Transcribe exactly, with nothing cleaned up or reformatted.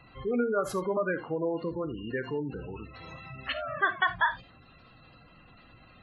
うぬがそこまでこの男に入れ込んでおるとは。